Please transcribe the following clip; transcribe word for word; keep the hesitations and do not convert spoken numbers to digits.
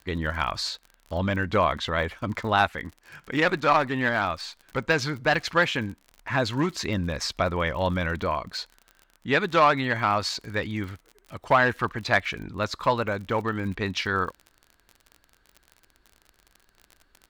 in your house. All men are dogs, right? I'm laughing. But you have a dog in your house. But that's, that expression has roots in this, by the way, all men are dogs. You have a dog in your house that you've acquired for protection. Let's call it a Doberman Pinscher.